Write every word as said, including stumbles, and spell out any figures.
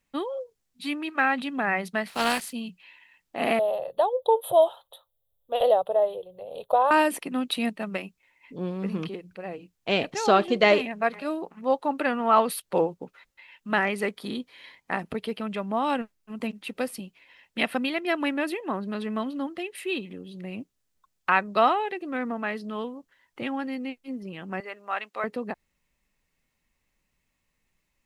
Não de mimar demais, mas falar assim, é, dar um conforto melhor para ele, né? E quase que não tinha também Uhum. brinquedo para ele. É, Até só hoje que não daí. tem, agora que eu vou comprando aos poucos. Mas aqui, ah, porque aqui onde eu moro, não tem, tipo assim, minha família, minha mãe e meus irmãos. Meus irmãos não têm filhos, né? Agora que meu irmão mais novo tem uma nenenzinha, mas ele mora em Portugal.